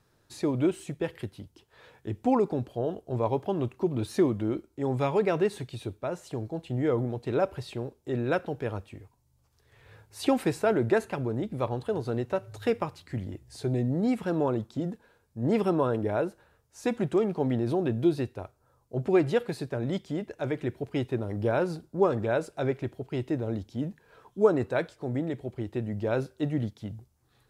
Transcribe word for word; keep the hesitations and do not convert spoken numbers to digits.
C O deux supercritique. Et pour le comprendre, on va reprendre notre courbe de C O deux et on va regarder ce qui se passe si on continue à augmenter la pression et la température. Si on fait ça, le gaz carbonique va rentrer dans un état très particulier. Ce n'est ni vraiment un liquide, ni vraiment un gaz, c'est plutôt une combinaison des deux états. On pourrait dire que c'est un liquide avec les propriétés d'un gaz ou un gaz avec les propriétés d'un liquide, ou un état qui combine les propriétés du gaz et du liquide.